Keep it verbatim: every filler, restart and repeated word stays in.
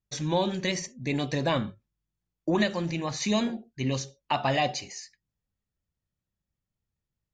los Montes de Notre Dame, una continuación de los Apalaches.